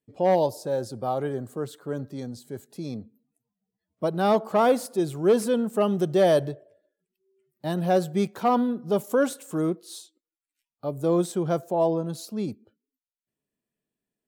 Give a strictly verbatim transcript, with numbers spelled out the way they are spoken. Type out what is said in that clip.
Paul says about it in First Corinthians fifteen. But now Christ is risen from the dead and has become the firstfruits of those who have fallen asleep.